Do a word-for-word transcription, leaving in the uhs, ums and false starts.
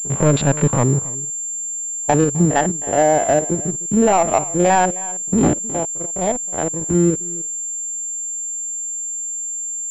Herzlich willkommen. Also es sind ganz, äh, es sind viele auch, auch sehr, also die